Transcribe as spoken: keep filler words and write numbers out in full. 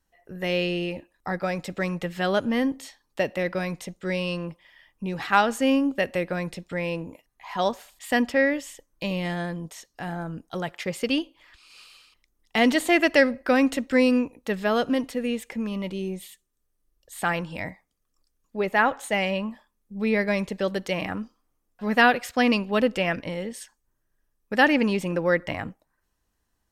they are going to bring development, that they're going to bring new housing, that they're going to bring health centers and um, electricity. And just say that they're going to bring development to these communities, sign here. Without saying, we are going to build a dam, without explaining what a dam is, without even using the word dam.